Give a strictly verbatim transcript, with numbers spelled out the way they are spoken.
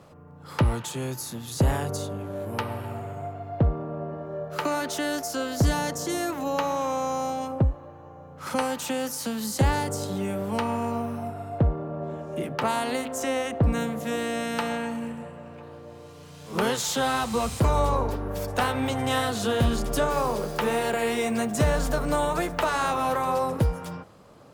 Хочется взять его, хочется взять его, хочется взять его и полететь наверх, выше облаков. Там меня же ждет вера и надежда в новый поворот.